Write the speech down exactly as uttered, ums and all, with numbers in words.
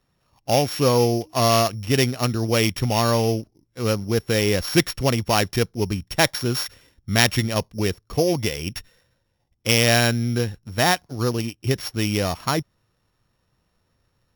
Also uh, getting underway tomorrow uh, with a, a six twenty-five tip will be Texas matching up with Colgate. And that really hits the uh, high